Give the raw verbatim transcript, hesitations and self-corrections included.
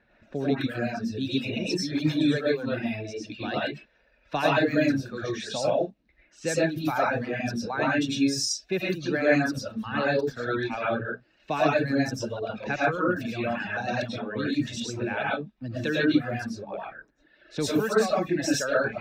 forty grams of vegan, so you can use regular mayonnaise if you like, five grams of kosher salt, seventy-five grams of lime juice, fifty grams of mild curry powder, five grams of Aleppo pepper. If you don't have that, don't worry, you can just leave it out, and thirty grams of water. So first off, you're going to start